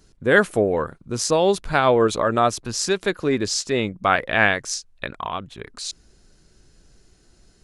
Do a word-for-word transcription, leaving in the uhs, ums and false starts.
Therefore, the soul's powers are not specifically distinct by acts and objects.